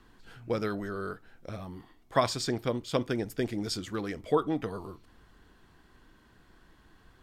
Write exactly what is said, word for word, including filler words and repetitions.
whether we're um, processing th- something and thinking this is really important, or